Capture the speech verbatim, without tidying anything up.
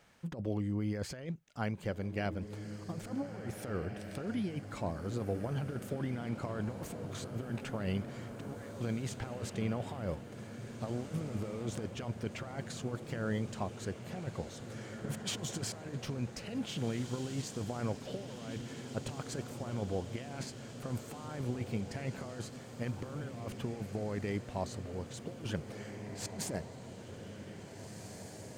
W E S A, I'm Kevin Gavin. On February third, thirty-eight cars of a one hundred forty-nine car Norfolk Southern train derailed in East Palestine, Ohio. eleven of those that jumped the tracks were carrying toxic chemicals. Officials decided to intentionally release the vinyl chloride, a toxic flammable gas, from five leaking tank cars and burn it off to avoid a possible explosion. Since then,